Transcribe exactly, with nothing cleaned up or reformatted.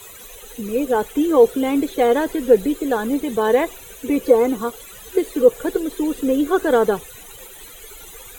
में रातीं ऑकलैंड शैह्रा च गड्डी चलाने दे बारै बेचैन हा ते सुरक्खत मसूस नेईं हा करा दा।